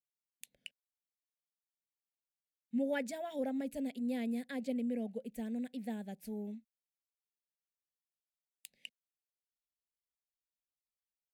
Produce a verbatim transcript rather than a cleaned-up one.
Mũgwanja wahũra maita na inyanya anja nĩ mĩrongo ĩtano na ithathatũ.